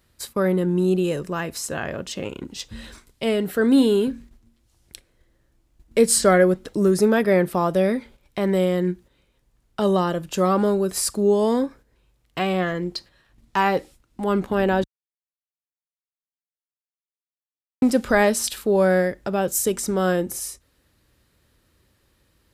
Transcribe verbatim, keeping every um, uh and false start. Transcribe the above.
for an immediate lifestyle change. And for me, it started with losing my grandfather, and then a lot of drama with school. And at one point I was depressed for about six months.